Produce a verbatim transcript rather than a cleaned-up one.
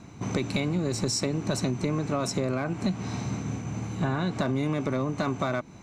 pequeño de sesenta centímetros hacia adelante. Ah, también me preguntan para